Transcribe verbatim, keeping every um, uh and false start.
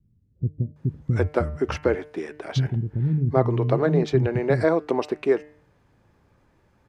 että yksi perhe tietää sen. Mä kun tuota menin sinne, niin ne ehdottomasti